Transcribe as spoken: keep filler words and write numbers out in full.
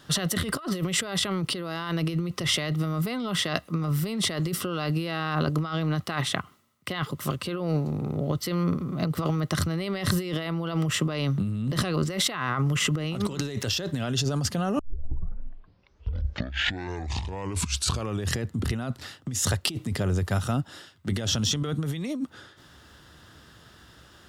שהיה צריך לקרות, שמישהו היה שם, כאילו היה נגיד מתעשת, ומבין לו, שמבין שעדיף לו להגיע לגמר עם נטשה. כן, אנחנו כבר כאילו רוצים, הם כבר מתכננים איך זה ייראה מול המושבעים. דרך אגב, זה שהמושבעים... את קוראת לזה התעשת? נראה לי שזה המסקנה לא? שהלכה לאיפה שצריכה ללכת, מבחינת משחקית נקרא לזה ככה, בגלל שאנשים באמת מבינים,